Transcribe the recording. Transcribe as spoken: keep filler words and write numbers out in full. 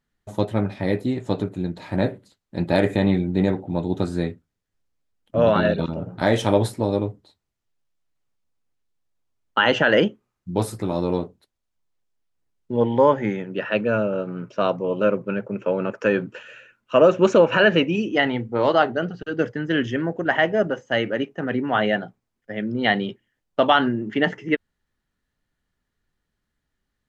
فترة من حياتي فترة الامتحانات. انت عارف يعني الدنيا بتكون مضغوطة ازاي. اه، عارف ببقى طبعا. عايش على بسط العضلات. عايش على ايه؟ بسط العضلات. والله دي حاجة صعبة، والله ربنا يكون في عونك. طيب خلاص، بص، هو في حالة زي دي يعني بوضعك ده انت تقدر تنزل الجيم وكل حاجة، بس هيبقى ليك تمارين معينة. فاهمني يعني؟ طبعا في ناس كتير